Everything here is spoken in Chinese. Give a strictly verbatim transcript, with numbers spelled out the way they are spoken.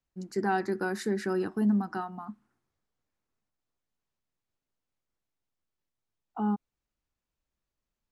你知道这个税收也会那么高吗？哦